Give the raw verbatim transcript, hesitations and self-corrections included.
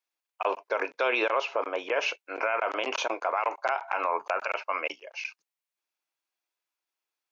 El territori de les femelles rarament s'encavalca en el d'altres femelles.